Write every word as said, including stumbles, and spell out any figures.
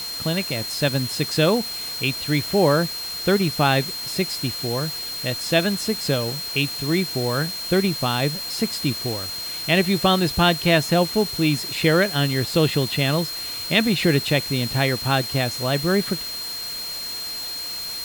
Clinic at seven six zero, eight three four, three five six four. That's seven six zero, eight three four, three five six four. And if you found this podcast helpful, please share it on your social channels and be sure to check the entire podcast library for